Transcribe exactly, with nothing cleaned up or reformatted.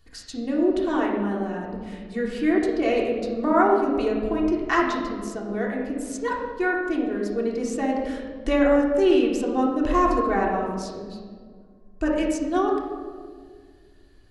Next, no time, my lad. You're here today, and tomorrow you'll be appointed adjutant somewhere and can snap your fingers when it is said, there are thieves among the Pavlograd officers. But it's not